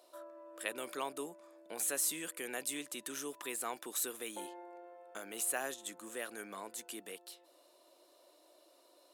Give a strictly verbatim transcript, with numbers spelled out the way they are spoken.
Près d'un plan d'eau, on s'assure qu'un adulte est toujours présent pour surveiller. Un message du gouvernement du Québec.